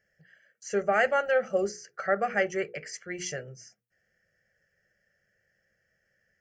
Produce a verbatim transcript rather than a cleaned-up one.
survive on their host's carbohydrate excretions.